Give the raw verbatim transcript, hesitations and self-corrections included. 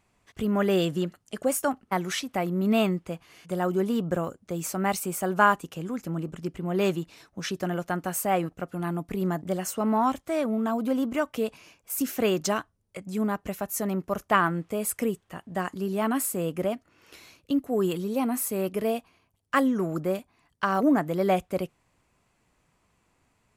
Primo Levi, e questo all'uscita imminente dell'audiolibro dei Sommersi Salvati, che è l'ultimo libro di Primo Levi, uscito nell'ottantasei, proprio un anno prima della sua morte, un audiolibro che si fregia di una prefazione importante scritta da Liliana Segre, in cui Liliana Segre allude a una delle lettere